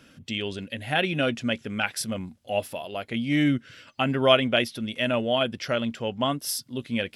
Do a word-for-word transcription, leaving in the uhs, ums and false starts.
deals, and, and how do you know to make the maximum offer? Like, are you underwriting based on the N O I, the trailing twelve months, looking at a